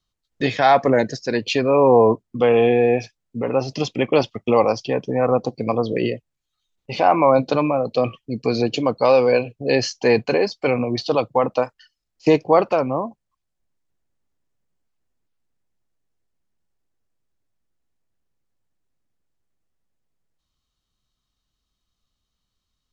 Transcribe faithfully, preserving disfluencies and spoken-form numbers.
Dije, ah, pues la neta estaría chido ver, ver las otras películas, porque la verdad es que ya tenía rato que no las veía. Dije, ah, me voy a entrar un maratón. Y pues de hecho me acabo de ver este tres, pero no he visto la cuarta. Sí hay cuarta, ¿no?